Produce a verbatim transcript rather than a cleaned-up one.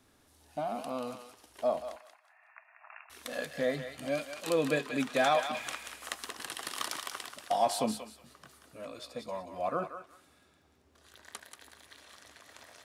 Uh, oh. Okay, yeah, a little bit leaked out. Awesome. All right, let's take our water.